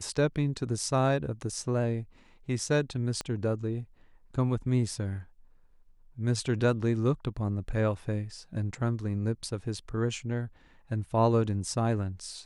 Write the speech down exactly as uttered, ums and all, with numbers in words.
Stepping to the side of the sleigh, he said to Mister Dudley, "Come with me, sir." Mister Dudley looked upon the pale face and trembling lips of his parishioner and followed in silence.